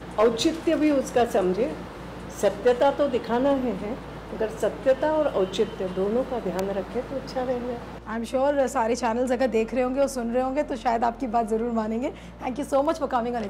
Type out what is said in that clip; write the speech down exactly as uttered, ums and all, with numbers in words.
औचित्य भी उसका समझे। सत्यता तो दिखाना है, है अगर सत्यता और औचित्य दोनों का ध्यान रखें तो अच्छा रहेगा। आई एम श्योर सारे चैनल्स अगर देख रहे होंगे और सुन रहे होंगे तो शायद आपकी बात ज़रूर मानेंगे। Thank you so much for coming on.